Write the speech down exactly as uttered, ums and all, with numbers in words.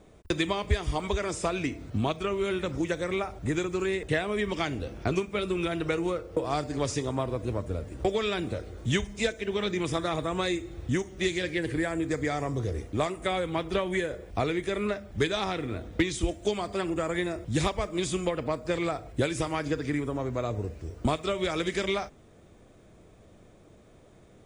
දෙමාපියන් හම්බ කරන සල්ලි මද්‍රව්‍ය වලට පූජා කරලා ගෙදර දොරේ කෑම බීම කන්න ඇඳුම් පැළඳුම් ගන්න බැරුව ආර්ථික වශයෙන් අමාරු තත්ත්වයකට පත් වෙලා තියෙනවා. ඕගොල්ලන්ට යුක්තියක් ඉටු කරලා දීම සඳහා තමයි යුක්තිය කියලා කියන ක්‍රියාන්විතය අපි ආරම්භ කරේ. ලංකාවේ මද්‍රව්‍ය අලෙවි කරන බෙදා හරින මිනිස්සු ඔක්කොම අතලඟුට අරගෙන යහපත් මිනිසුන් බවට පත් කරලා යලි සමාජගත කිරීම තමයි අපි බලාපොරොත්තු වෙන්නේ. මද්‍රව්‍ය අලෙවි කරලා